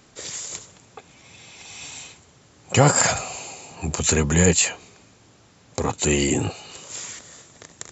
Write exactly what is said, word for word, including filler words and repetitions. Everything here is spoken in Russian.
как употреблять протеин